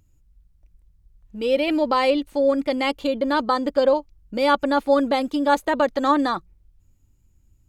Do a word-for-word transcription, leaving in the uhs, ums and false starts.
मेरे mobile phone कन्नै खेढना बंद करो। में अपना फोन बैंकिंग आस्तै बरतना होन्नां।